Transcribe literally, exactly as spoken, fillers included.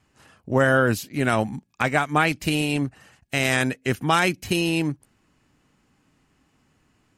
Whereas, you know, I got my team, and if my team